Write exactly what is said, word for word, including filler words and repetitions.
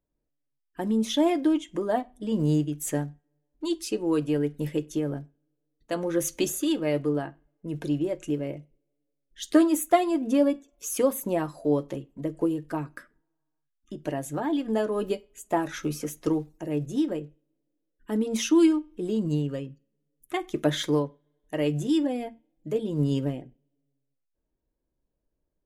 А меньшая дочь была ленивица, ничего делать не хотела. К тому же спесивая была, неприветливая. Что не станет делать, все с неохотой, да кое-как. И прозвали в народе старшую сестру родивой, а меньшую ленивой. Так и пошло, родивая да ленивая.